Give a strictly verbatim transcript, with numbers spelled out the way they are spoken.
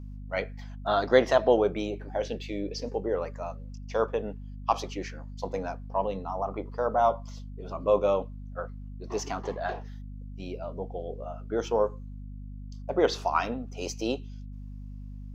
right? Uh, a great example would be a comparison to a simple beer like um, Terrapin Hops Executioner, something that probably not a lot of people care about. It was on BOGO, or it was discounted at the uh, local uh, beer store. That beer is fine, tasty.